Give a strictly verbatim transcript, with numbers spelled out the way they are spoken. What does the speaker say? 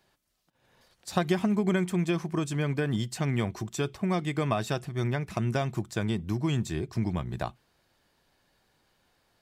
차기 한국은행 총재 후보로 지명된 이창용 국제통화기금 아시아태평양 담당 국장이 누구인지 궁금합니다.